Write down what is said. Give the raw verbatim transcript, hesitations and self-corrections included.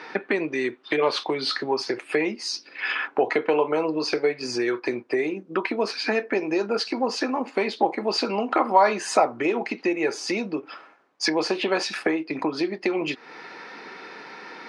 arrepender pelas coisas que você fez, porque pelo menos você vai dizer eu tentei, do que você se arrepender das que você não fez, porque você nunca vai saber o que teria sido se você tivesse feito. Inclusive tem um